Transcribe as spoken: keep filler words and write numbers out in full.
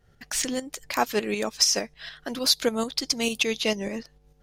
Excellent cavalry officer and was promoted major general.